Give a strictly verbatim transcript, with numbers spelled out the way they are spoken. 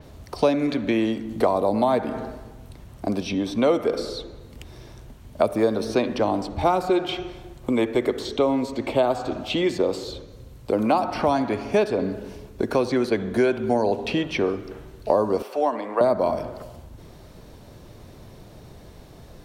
claiming to be God Almighty. And the Jews know this. At the end of Saint John's passage, when they pick up stones to cast at Jesus, they're not trying to hit him because he was a good moral teacher or a reforming rabbi.